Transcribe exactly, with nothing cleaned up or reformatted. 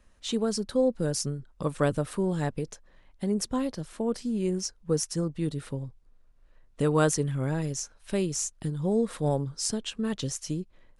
She was a tall person, of rather full habit, and in spite of forty years was still beautiful. There was in her eyes, face, and whole form such majesty